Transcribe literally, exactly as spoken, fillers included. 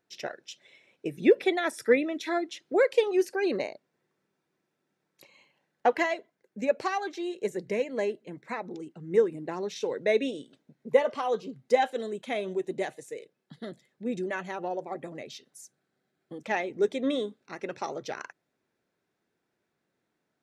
church. If you cannot scream in church, where can you scream at? Okay, the apology is a day late and probably a million dollars short, baby. That apology definitely came with a deficit. We do not have all of our donations. Okay, look at me. I can apologize.